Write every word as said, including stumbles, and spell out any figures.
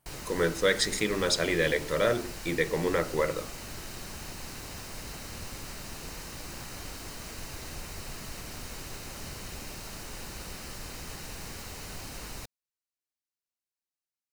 comenzó a exigir una salida electoral y de común acuerdo.